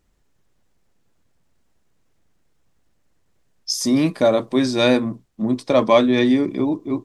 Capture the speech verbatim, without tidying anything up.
Sim, cara, pois é, muito trabalho. E aí eu, eu, eu